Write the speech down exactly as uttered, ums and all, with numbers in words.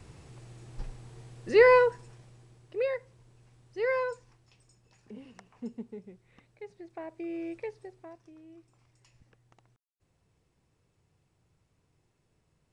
Zero! Come here! Zero! Christmas Poppy! Christmas Poppy!